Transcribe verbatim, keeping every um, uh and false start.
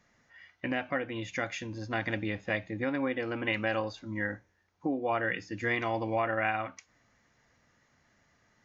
and that part of the instructions is not going to be affected. The only way to eliminate metals from your pool water is to drain all the water out